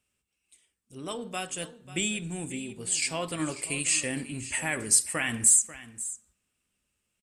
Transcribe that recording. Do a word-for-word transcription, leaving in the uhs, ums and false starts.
The low-budget B-movie was shot on location in Paris, France.